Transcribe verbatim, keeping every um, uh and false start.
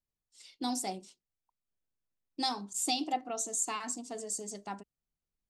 Não serve. Não, sem pré-processar, sem fazer essas etapas.